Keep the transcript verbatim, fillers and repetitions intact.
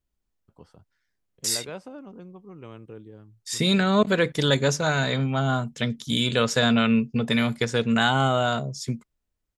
cosas. En la Sí, casa no tengo problema en realidad, sí, porque no, pero es que en la casa es más tranquilo, o sea, no, no tenemos que hacer nada,